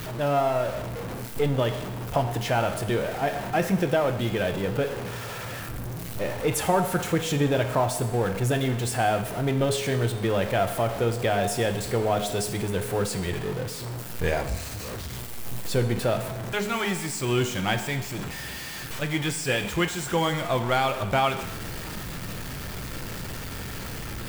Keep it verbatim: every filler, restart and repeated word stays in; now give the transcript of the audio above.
uh, and like pump the chat up to do it. I, I think that that would be a good idea, but it's hard for Twitch to do that across the board, because then you just have, I mean, most streamers would be like, ah, fuck those guys, yeah, just go watch this because they're forcing me to do this. Yeah. So it'd be tough. There's no easy solution. I think that, like you just said, Twitch is going around about it.